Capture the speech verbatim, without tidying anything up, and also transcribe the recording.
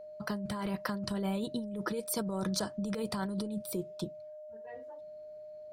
a cantare accanto a lei in Lucrezia Borgia di Gaetano Donizetti.